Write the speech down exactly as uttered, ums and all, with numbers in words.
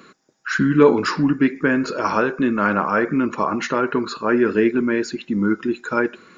Schüler und Schul-Big-Bands erhalten in einer eigenen Veranstaltungsreihe regelmäßig die Möglichkeit